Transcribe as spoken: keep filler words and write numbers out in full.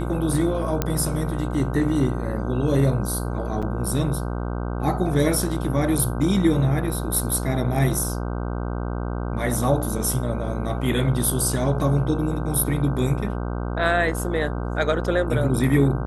conduziu ao pensamento de que teve, é, rolou aí há, uns, há alguns anos a conversa de que vários bilionários, os, os caras mais, mais altos assim na, na, na pirâmide social, estavam todo mundo construindo bunker. Ah, isso mesmo. Agora eu tô lembrando. Inclusive o,